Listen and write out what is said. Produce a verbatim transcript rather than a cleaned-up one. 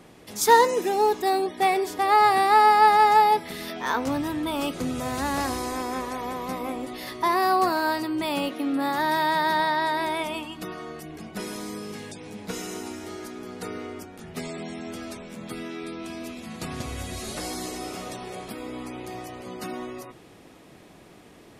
ฉันรู้ต้องเป็นฉัน I wanna make it mine I wanna make it mine